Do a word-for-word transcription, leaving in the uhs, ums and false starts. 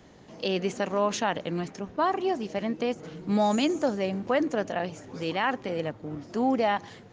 eh, desarrollar en nuestros barrios diferentes momentos de encuentro a través del arte, de la cultura,